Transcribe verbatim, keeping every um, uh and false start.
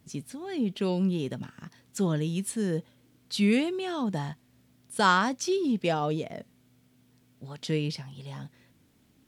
及最中意的马做了一次绝妙的杂技表演。我追上一辆